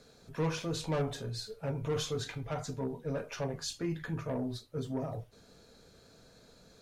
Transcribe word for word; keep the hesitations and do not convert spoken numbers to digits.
brushless motors and brushless compatible electronic speed controls as well.